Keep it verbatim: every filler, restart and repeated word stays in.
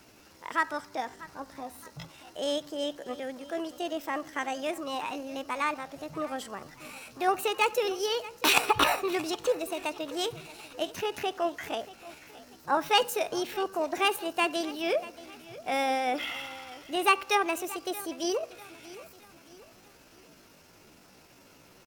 rapporteur en principe, et qui est du comité des femmes travailleuses, mais elle n'est pas là, elle va peut-être nous rejoindre. Donc cet atelier, l'objectif de cet atelier est très très concret. En fait, il faut qu'on dresse l'état des lieux euh, des acteurs de la société civile,